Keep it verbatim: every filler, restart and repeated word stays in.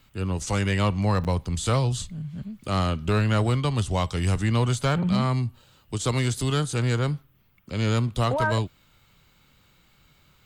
you know, finding out more about themselves mm-hmm. uh, during that window, Miz Walker. Have you noticed that mm-hmm. um, with some of your students? Any of them? Any of them talked well, about?